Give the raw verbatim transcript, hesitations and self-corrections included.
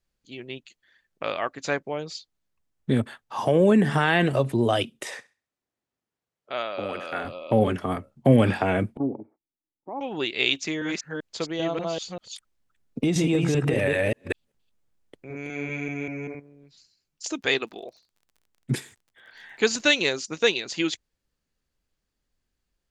unique uh, archetype wise. Yeah. Hohenheim of Light. Hohenheim. Uh, Hohenheim. Hohenheim. Probably A tier, to be honest. Is he a good dad? Mm, it's debatable. Because the thing is, the thing is, he was